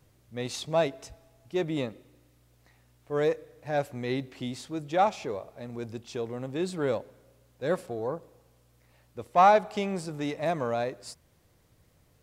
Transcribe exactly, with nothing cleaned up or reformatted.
may smite Gibeon, for it hath made peace with Joshua and with the children of Israel. Therefore, the five kings of the Amorites